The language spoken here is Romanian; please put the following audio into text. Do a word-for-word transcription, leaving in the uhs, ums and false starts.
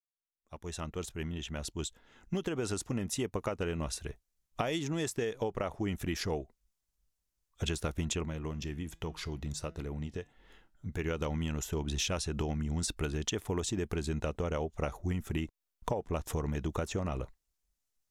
Apoi s-a întors spre mine și mi-a spus: nu trebuie să spunem ție păcatele noastre. Aici nu este Oprah Winfrey Show. Acesta fiind cel mai longeviv talk show din Statele Unite, în perioada nouăsprezece optzeci și șase - două mii unsprezece, folosit de prezentatoarea Oprah Winfrey ca o platformă educațională.